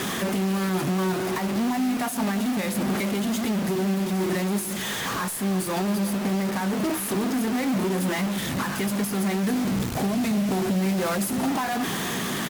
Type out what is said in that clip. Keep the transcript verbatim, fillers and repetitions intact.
eu tenho uma, uma, uma alimentação mais diversa, porque aqui a gente tem grandes, grandes assim, zonas no supermercado com frutas e verduras, né? Aqui as pessoas ainda comem um pouco melhor se comparando